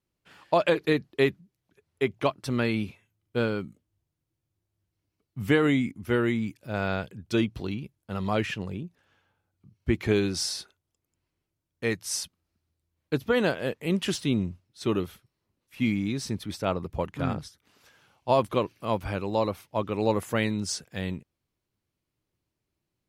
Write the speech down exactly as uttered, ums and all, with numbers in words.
Oh, it, it it it got to me uh, very very uh, deeply and emotionally because it's it's been an interesting sort of few years since we started the podcast. Mm. I've got I've had a lot of I've got a lot of friends and